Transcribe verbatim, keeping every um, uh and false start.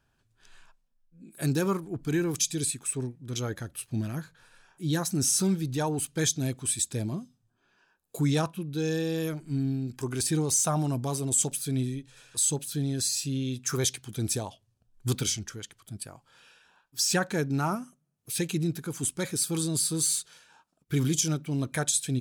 Endeavor оперира в четирийсет и кусур държави, както споменах. И аз не съм видял успешна екосистема, която да е м- прогресирала само на база на собствени, собствения си човешки потенциал. Вътрешен човешки потенциал. Всяка една, всеки един такъв успех е свързан с привличането на качествени